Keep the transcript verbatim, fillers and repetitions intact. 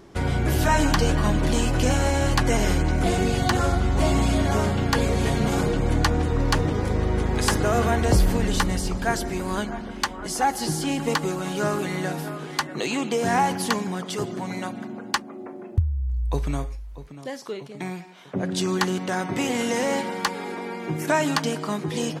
This love and this foolishness, it can't be one. It's hard to see, baby, when you're in love. No, you they hide too much. Open up, open up, open up. Let's go again. Mm. A Julie, that Billy, why you they complete?